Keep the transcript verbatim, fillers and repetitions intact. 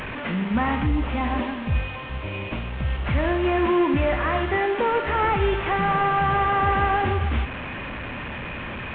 漫长，彻夜无眠，爱的路太长。